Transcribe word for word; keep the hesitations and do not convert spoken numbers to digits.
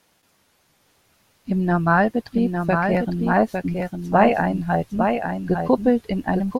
Im Normalbetrieb Im Normalbetrieb verkehren meistens verkehren zwei Einheiten, zwei Einheiten gekuppelt in einem